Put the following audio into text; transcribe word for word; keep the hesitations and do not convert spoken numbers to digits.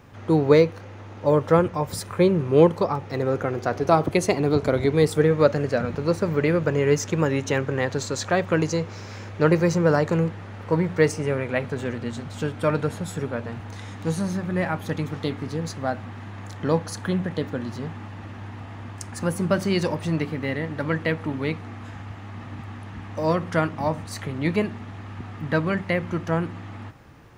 To wake और turn off screen mode को आप एनेबल करना चाहते हो तो आप कैसे एनेबल करोगे मैं इस वीडियो में बताने जा रहा हूँ। तो दोस्तों वीडियो में बने रही, इसकी मदद चैनल पर नया तो सब्सक्राइब कर लीजिए, नोटिफिकेशन बेल आइकन को भी प्रेस कीजिए और एक लाइक तो जरूर दीजिए। तो चलो दोस्तों शुरू करते हैं। दोस्तों सबसे पहले आप सेटिंग्स पर टैप कीजिए, उसके बाद लॉक स्क्रीन पर टैप कर लीजिए। उसके बाद सिंपल से ये जो ऑप्शन दिखाई दे रहे हैं डबल टैप टू वेक और turn off screen, you can double tap to turn